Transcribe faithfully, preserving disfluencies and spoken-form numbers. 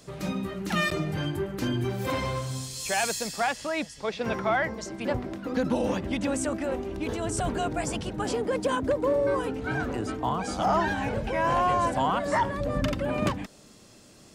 Travis and Presley pushing the cart. Just feet up. Good boy. You're doing so good. You're doing so good, Presley. Keep pushing. Good job. Good boy. That is awesome. Oh, my God. That is awesome.